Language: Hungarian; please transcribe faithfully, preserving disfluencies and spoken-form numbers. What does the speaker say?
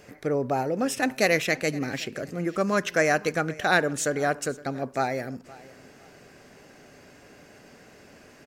próbálom, aztán keresek egy másikat. Mondjuk a macskajáték, amit háromszor játszottam a pályán.